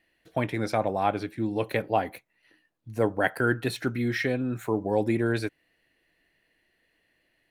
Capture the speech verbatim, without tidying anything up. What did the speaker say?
pointing this out a lot is if you look at like the record distribution for World Eaters,